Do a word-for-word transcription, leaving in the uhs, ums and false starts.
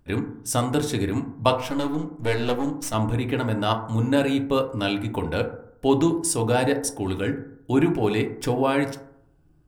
രും സന്ദർശകരും ഭക്ഷണവും വെള്ളവും സംഭരിക്കണമെന്ന മുന്നറിയിപ്പ് നൽകിക്കൊണ്ട് പൊതു സ്വകാര്യ സ്കൂളുകൾ ഒരുപോലെ ചൊവ്വാഴ്ച